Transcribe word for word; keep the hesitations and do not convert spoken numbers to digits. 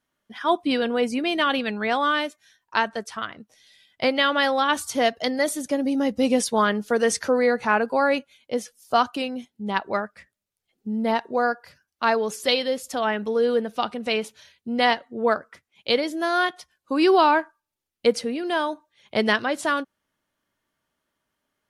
help you in ways you may not even realize at the time. And now my last tip, and this is going to be my biggest one for this career category, is fucking network. Network. I will say this till I am blue in the fucking face. Network. It is not who you are. It's who you know. And that might sound